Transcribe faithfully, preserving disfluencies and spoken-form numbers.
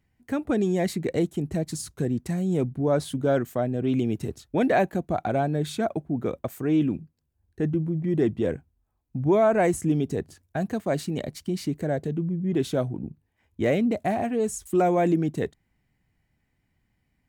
Kamfanin ya shiga aikin tace sukari ta hanyar Bua Sugar Refinery Limited, wanda aka kafa a ranar sha uku ga Afrilu ta dubu biyu da biyar. Bua Rice Limited an kafa shi ne a cikin shekara ta dubu biyu da sha hudu, yayin da I R S Flour Limited